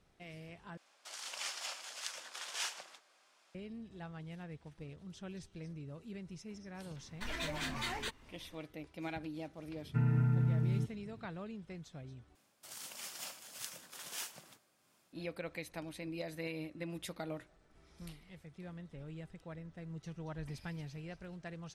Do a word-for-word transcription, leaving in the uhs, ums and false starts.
Eh, al... En la mañana de COPE, un sol espléndido y veintiséis grados, ¿eh? Qué suerte, qué maravilla, por Dios. Porque habíais tenido calor intenso allí. Y yo creo que estamos en días de, de mucho calor. Mm, efectivamente, hoy hace cuarenta en muchos lugares de España. Enseguida preguntaremos